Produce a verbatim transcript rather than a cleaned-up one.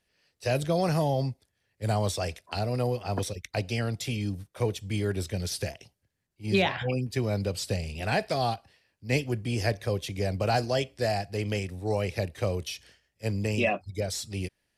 Ted's going home. And I was like, I don't know. I was like, I guarantee you Coach Beard is going to stay. He's yeah. going to end up staying. And I thought Nate would be head coach again, but I like that they made Roy head coach and Nate, yeah. I guess, the